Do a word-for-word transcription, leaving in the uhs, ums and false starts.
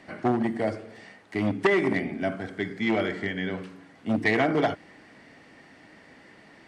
públicas que integren la perspectiva de género, integrándolas